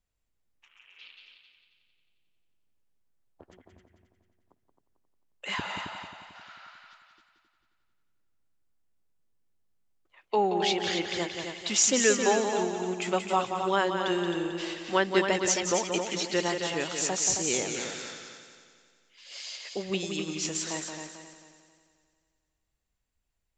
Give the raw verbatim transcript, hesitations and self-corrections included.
Oh, j'aimerais bien. Tu sais, le monde où tu vas voir moins de, moins de bâtiments et plus de nature. Ça, c'est... Oui, oui, ça serait...